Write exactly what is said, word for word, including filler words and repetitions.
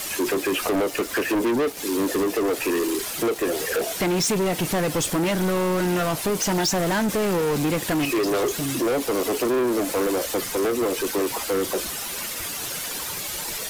Entonces, como esto es prescindible, evidentemente no quieren, no quieren dejar. ¿Tenéis idea quizá de posponerlo en nueva fecha más adelante o directamente? Sí, no, no, por nosotros no hay ningún problema posponerlo, no se puede posponer.